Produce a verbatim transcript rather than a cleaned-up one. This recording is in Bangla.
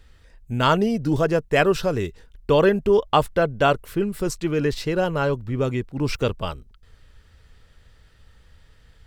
নানি দুহাজার তেরো সালে টরন্টো আফটার ডার্ক ফিল্ম ফেস্টিভ্যালে সেরা নায়ক বিভাগে পুরস্কার পান।